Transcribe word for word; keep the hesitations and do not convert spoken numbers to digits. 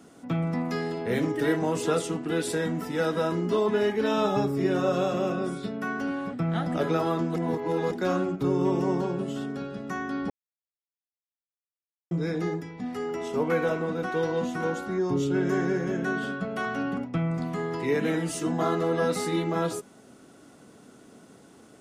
Entremos a su presencia dándole gracias, aclamando con cantos. Soberano de todos los dioses, tiene en su mano las cimas